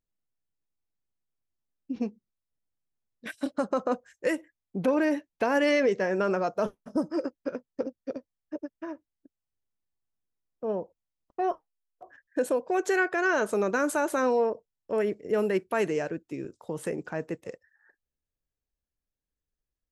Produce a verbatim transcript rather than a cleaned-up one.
え、どれ、誰みたいになんなかった。そう。こそう、こちらから、そのダンサーさんををい呼んでいっぱいでやるっていう構成に変えてて。